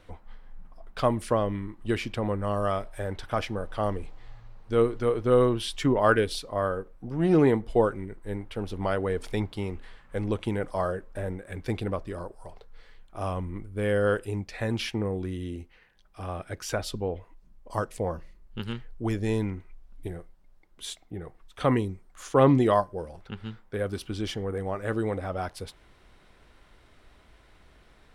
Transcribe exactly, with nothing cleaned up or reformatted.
come from Yoshitomo Nara and Takashi Murakami. Th- th- those two artists are really important in terms of my way of thinking and looking at art and, and thinking about the art world. Um, they're intentionally uh, accessible art form mm-hmm. within, you know, you know, coming from the art world. Mm-hmm. They have this position where they want everyone to have access